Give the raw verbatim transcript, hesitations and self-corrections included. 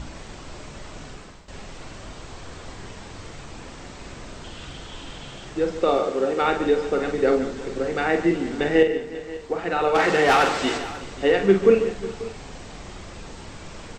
يا اسطى ابراهيم عادل يا اسطى جامد قوي. ابراهيم عادل مهاري، واحد على واحد هيعدي، هيعمل كل